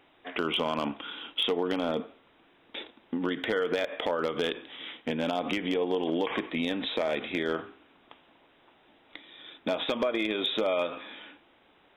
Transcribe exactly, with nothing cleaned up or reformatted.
factors on them. So we're going to repair that part of it, and then I'll give you a little look at the inside here. Now somebody has uh,